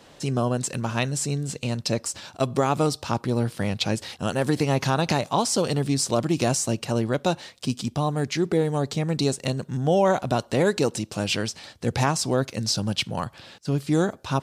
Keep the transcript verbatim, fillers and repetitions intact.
See moments and behind-the-scenes antics of Bravo's popular franchise. And on Everything Iconic, I also interview celebrity guests like Kelly Ripa, Keke Palmer, Drew Barrymore, Cameron Diaz, and more about their guilty pleasures, their past work, and so much more. So if you're a pop